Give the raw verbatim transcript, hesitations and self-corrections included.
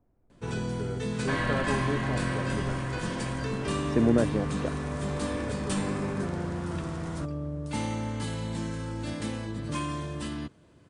C'est mon avis en tout cas.